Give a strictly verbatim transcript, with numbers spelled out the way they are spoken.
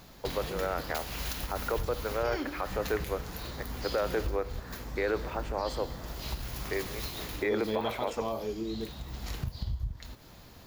كبر دماغك يا عم. هتكبر دماغك الحشوة هتكبر، كده هتكبر، يقلب بحشو عصب، فاهمني؟ يقلب بحشو عصب.